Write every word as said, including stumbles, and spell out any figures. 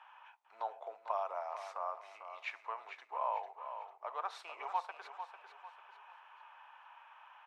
não comparar, sabe? E tipo, é muito igual. Agora sim, eu vou até pesquisar.